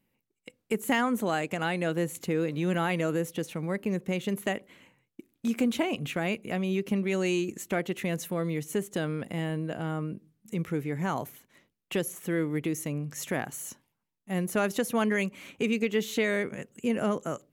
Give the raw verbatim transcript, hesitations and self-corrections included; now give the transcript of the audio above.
it sounds like, and I know this too, and you and I know this just from working with patients, that you can change, right? I mean, you can really start to transform your system and um, improve your health just through reducing stress. And so I was just wondering if you could just share, you know,